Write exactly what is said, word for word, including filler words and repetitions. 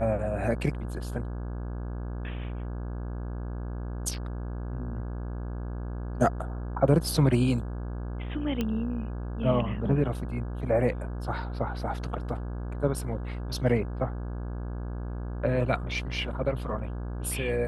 آه هاكلك بيتزا، استنى. لا، حضارات السومريين. السومريين. يا اه، بلاد لهوي. الرافدين في العراق. صح صح صح، افتكرتها. كتابة سمو مسمارية، صح. آه لا، مش مش حضارة فرعونية بس.